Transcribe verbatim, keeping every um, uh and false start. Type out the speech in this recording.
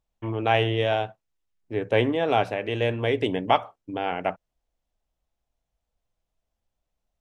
Hôm nay à, dự tính á là sẽ đi lên mấy tỉnh miền Bắc mà đặc